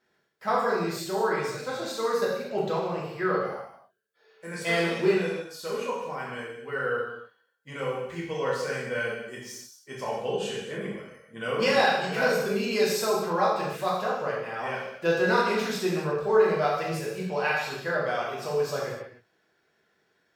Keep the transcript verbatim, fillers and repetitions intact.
covering these stories, especially stories that people don't want to hear about. And especially and in a social climate where, you know, people are saying that it's it's all bullshit anyway, you know? Yeah, because yeah. the media is so corrupt and fucked up right now yeah. that they're not interested in reporting about things that people actually care about. It's always like a